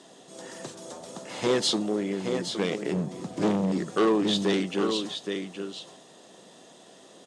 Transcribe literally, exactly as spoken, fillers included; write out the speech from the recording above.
handsomely in, handsomely in, in the early stages. Early stages.